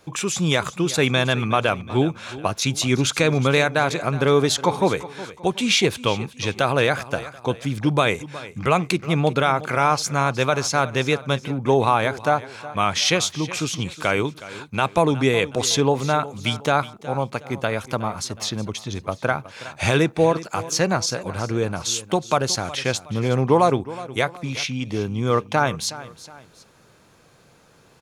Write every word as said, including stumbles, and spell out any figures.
Luxusní jachtu se jménem Madame Gu, patřící ruskému miliardáři Andrejovi Skochovi. Potíž je v tom, že tahle jachta kotví v Dubaji. Blankitně modrá, krásná, devadesát devět metrů dlouhá jachta má šest luxusních kajut, na palubě je posilovna, výtah, ono taky ta jachta má asi tři nebo čtyři patra, heliport a cena se odhaduje na sto padesát šest milionů dolarů, jak píší The New York Times.